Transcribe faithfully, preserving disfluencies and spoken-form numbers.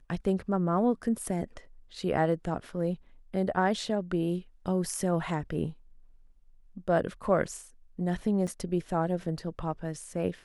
I think Mamma will consent," she added thoughtfully, "and I shall be, oh, so happy. But, of course, nothing is to be thought of until Papa is safe.